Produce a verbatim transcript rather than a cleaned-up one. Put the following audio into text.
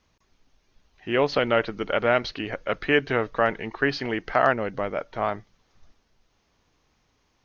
He also noted that Adamski appeared to have grown increasingly paranoid by that time.